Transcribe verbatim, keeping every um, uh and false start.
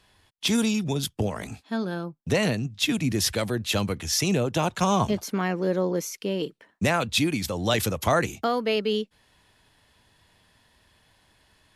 Judy was boring. Hello. Then Judy discovered Chumba Casino dot com. It's my little escape. Now Judy's the life of the party. Oh, baby.